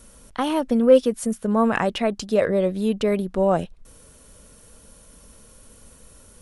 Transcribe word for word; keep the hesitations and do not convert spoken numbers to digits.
I have been wicked since the moment I tried to get rid of you, dirty boy.